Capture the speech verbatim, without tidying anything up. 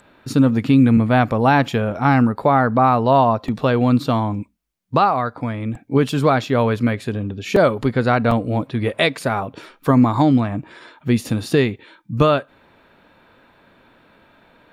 Citizen of the Kingdom of Appalachia, I am required by law to play one song by our queen, which is why she always makes it into the show, because I don't want to get exiled from my homeland of East Tennessee. But